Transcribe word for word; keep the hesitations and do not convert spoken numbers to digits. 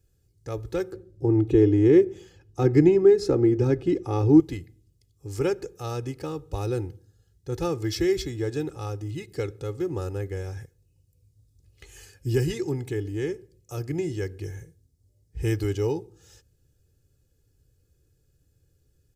तब तक उनके लिए अग्नि में समीधा की आहुति, व्रत आदि का पालन तथा विशेष यजन आदि ही कर्तव्य माना गया है। यही उनके लिए अग्नि यज्ञ है। हे द्विजो,